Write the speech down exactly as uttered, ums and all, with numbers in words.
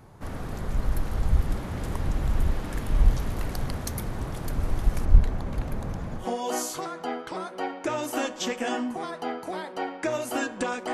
Horse, quack, quack, goes the chicken.